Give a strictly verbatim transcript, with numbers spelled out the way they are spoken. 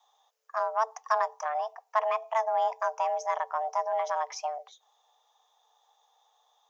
El vot electrònic permet reduir el temps de recompte d'unes eleccions.